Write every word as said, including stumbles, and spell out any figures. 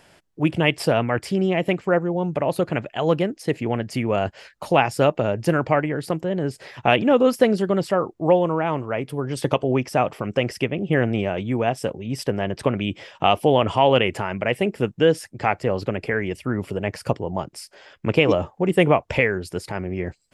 weeknights uh, martini, I think, for everyone, but also kind of elegance if you wanted to uh, class up a dinner party or something. Is uh, you know, those things are going to start rolling around, right? We're just a couple weeks out from Thanksgiving here in the uh, U S at least, and then it's going to be uh, full on holiday time. But I think that this cocktail is going to carry you through for the next couple of months. Michaela, what do you think about pears this time of year?